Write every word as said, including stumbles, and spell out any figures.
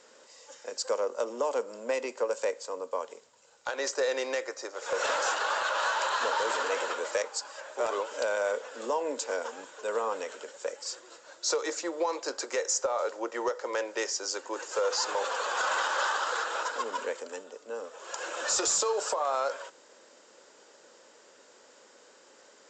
It's got a, a lot of medical effects on the body. And is there any negative effects? No, those are negative effects. But uh, long term, there are negative effects. So if you wanted to get started, would you recommend this as a good first smoke? I wouldn't recommend it, no. So, so far,